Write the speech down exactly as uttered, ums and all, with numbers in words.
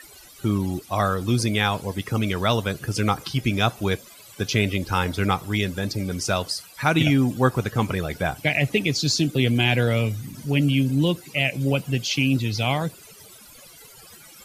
who are losing out or becoming irrelevant because they're not keeping up with the changing times. They're not reinventing themselves. How do yeah. you work with a company like that? I think it's just simply a matter of when you look at what the changes are,